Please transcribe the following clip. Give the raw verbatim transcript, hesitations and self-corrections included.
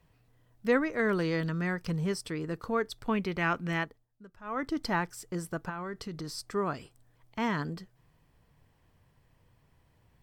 Very early in American history, the courts pointed out that the power to tax is the power to destroy, and